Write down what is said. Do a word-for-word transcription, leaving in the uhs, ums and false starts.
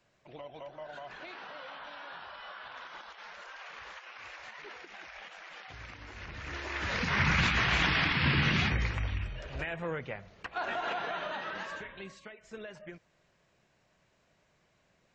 Never again. Strictly straights and lesbians.